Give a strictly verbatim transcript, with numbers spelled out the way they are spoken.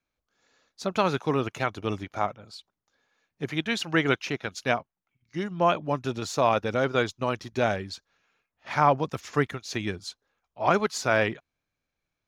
Sometimes I call it accountability partners. If you can do some regular check-ins, now you might want to decide that over those ninety days, how what the frequency is. I would say